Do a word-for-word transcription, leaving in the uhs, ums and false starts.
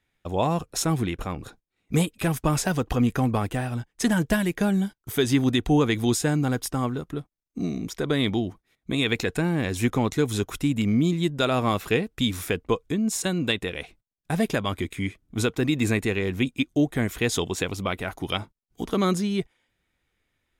avoir sans vous les prendre. Mais quand vous pensez à votre premier compte bancaire, tu sais, dans le temps à l'école, là, vous faisiez vos dépôts avec vos scènes dans la petite enveloppe. Là. Hum, c'était bien beau. Mais avec le temps, ce vieux compte-là vous a coûté des milliers de dollars en frais, puis vous ne faites pas une scène d'intérêt. Avec la Banque Q, vous obtenez des intérêts élevés et aucun frais sur vos services bancaires courants. Autrement dit,